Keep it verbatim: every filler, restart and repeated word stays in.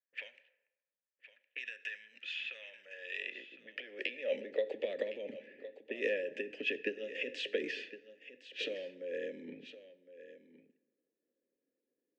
for. Et af dem, som øh, vi blev enige om, vi godt kunne bakke op om, det er det projekt, der hedder Headspace, som... Øh,